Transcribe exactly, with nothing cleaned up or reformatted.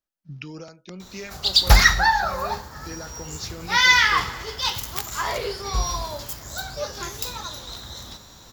Durante un tiempo fue responsable de la Comisión de Gestión.